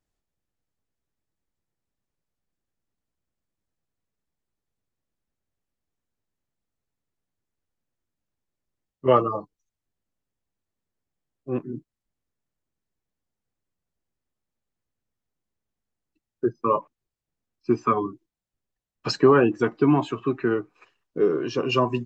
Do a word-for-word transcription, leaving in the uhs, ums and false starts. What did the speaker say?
Voilà. Mm, mm. C'est ça. C'est ça, ouais. Parce que ouais, exactement. Surtout que euh, j'ai j'ai envie